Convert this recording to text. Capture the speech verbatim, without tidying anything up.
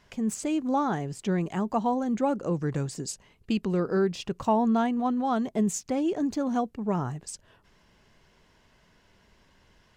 can save lives during alcohol and drug overdoses. People are urged to call nine one one and stay until help arrives.